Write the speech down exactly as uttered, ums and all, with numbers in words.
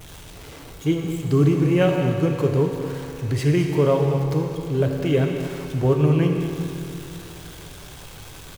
ᱤᱧ ᱫᱩᱨᱤᱵ ᱨᱮᱭᱟᱜ ᱩᱨᱜᱟᱹᱱ ᱠᱚᱫᱚ ᱵᱤᱥᱲᱤ ᱠᱚᱨᱟᱣ ᱚᱠᱛᱚ ᱞᱟᱹᱠᱛᱤᱭᱟᱱ ᱵᱚᱨᱱᱚᱱᱤᱧ